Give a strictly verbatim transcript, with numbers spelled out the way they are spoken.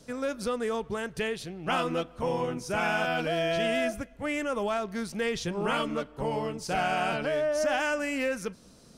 She lives on the old plantation round the corn Sally. She's the queen of the wild goose nation round the corn Sally. Sally is a